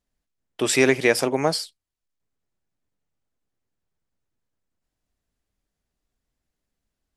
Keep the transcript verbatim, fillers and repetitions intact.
¿Tú sí elegirías algo más?